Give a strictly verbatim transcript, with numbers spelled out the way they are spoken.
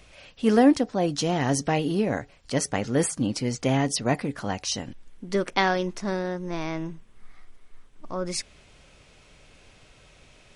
He learned to play jazz by ear, just by listening to his dad's record collection. Duke Ellington and all this